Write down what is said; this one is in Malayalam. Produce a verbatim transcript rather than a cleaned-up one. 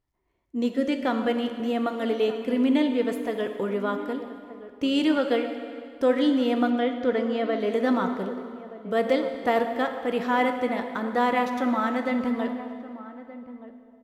നികുതി കമ്പനി നിയമങ്ങളിലെ ക്രിമിനൽ വ്യവസ്ഥകൾ ഒഴിവാക്കൽ, തീരുവകൾ, തൊഴിൽ നിയമങ്ങൾ തുടങ്ങിയവ ലളിതമാക്കൽ, ബദൽ തർക്ക പരിഹാരത്തിന് അന്താരാഷ്ട്ര മാനദണ്ഡങ്ങൾ